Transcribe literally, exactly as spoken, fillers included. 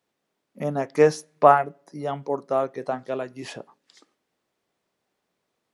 En aquest part hi ha un portal que tanca la lliça.